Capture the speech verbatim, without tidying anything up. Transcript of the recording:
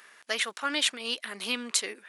They shall punish me and him too.